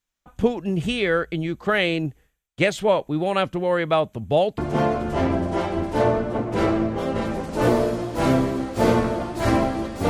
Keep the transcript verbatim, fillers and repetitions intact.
Putin here in Ukraine, guess what? We won't have to worry about the Baltic.